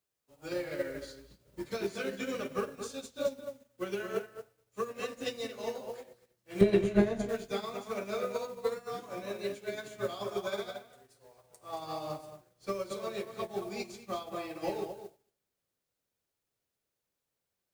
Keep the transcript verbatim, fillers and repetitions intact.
theirs, because they're doing a burton system where they're fermenting in oak, and then it transfers down to another oak barrel, and then they transfer out of that. Uh, so it's only a couple weeks probably in oak.